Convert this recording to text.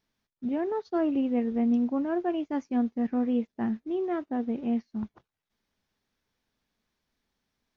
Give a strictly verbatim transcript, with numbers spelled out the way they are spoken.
Yo no soy líder de ninguna organización terrorista ni nada de eso.